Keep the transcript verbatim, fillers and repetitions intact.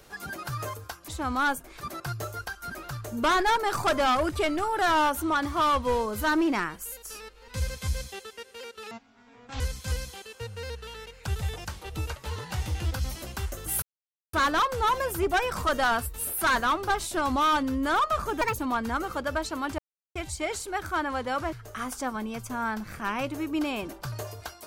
شماست. به نام خدا او که نور آسمان ها و زمین است. سلام نام زیبای خداست. سلام به شما نام خدا به شما نام خدا به شما که چشم خانواده از جوانیتان خیر ببینین.